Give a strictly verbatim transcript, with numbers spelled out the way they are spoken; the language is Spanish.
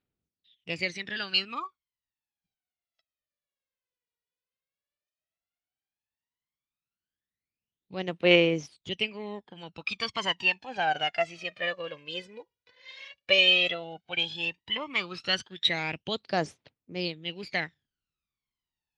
¿De hacer siempre lo mismo? Bueno, pues yo tengo como poquitos pasatiempos, la verdad casi siempre hago lo mismo, pero por ejemplo me gusta escuchar podcast, me, me gusta.